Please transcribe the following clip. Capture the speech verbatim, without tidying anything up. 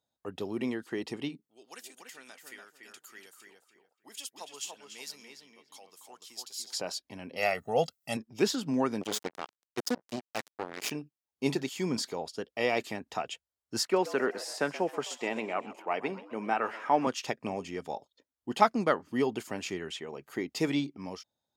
or diluting your creativity? Well, what if you could turn that fear into creative fuel? We've just published an amazing, amazing book called The Four Keys to Success in an A I World, and this is more than just a it's a deep exploration into the human skills that A I can't touch, the skills that are essential for standing out and thriving, no matter how much technology evolves. We're talking about real differentiators here, like creativity, emotion,